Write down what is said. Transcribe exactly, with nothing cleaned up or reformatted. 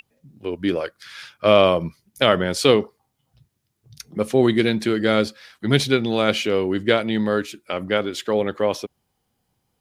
will be like. Um, all right, man. So before we get into it, guys, we mentioned it in the last show. We've got new merch. I've got it scrolling across the